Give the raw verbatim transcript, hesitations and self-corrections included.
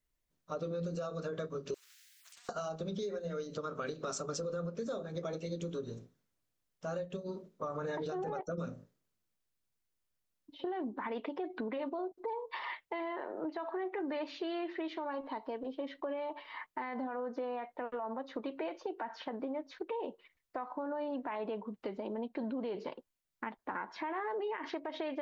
আর তুমি তো যাও কোথাও একটা ঘুরতে। আহ, তুমি কি মানে ওই তোমার বাড়ির পাশাপাশি কোথাও ঘুরতে যাও নাকি বাড়ি থেকে একটু দূরে? তাহলে একটু আহ, মানে আমি জানতে আসলে পারতাম আর। আসলে বাড়ি থেকে দূরে বলতে আহ, যখন একটু বেশি ফ্রি সময় থাকে, বিশেষ করে আহ, ধরো যে একটা লম্বা ছুটি পেয়েছি, পাঁচ সাত দিনের ছুটি, তখন ওই বাইরে ঘুরতে যাই, মানে একটু দূরে যাই। আর তাছাড়া আমি আশেপাশে